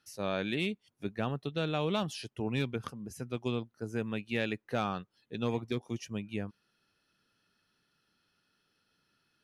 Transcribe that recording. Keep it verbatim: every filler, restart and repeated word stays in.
ישראלי, וגם אתה יודע לעולם, שטורניר בסדר גודל כזה מגיע לכאן, נובק דיוקוביץ' מגיע.